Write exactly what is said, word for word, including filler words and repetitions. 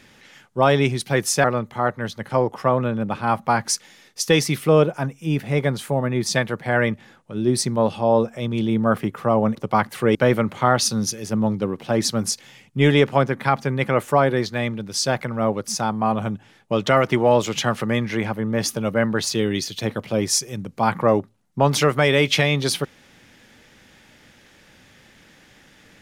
Riley, who's played Ireland partners Nicole Cronin in the half-backs, Stacey Flood and Eve Higgins form a new centre pairing, while Lucy Mulhall, Amy Lee Murphy-Crowe the back three. Bevan Parsons is among the replacements. Newly appointed captain Nicola Friday is named in the second row with Sam Monaghan, while Dorothy Walls returned from injury, having missed the November series, to take her place in the back row. Munster have made eight changes for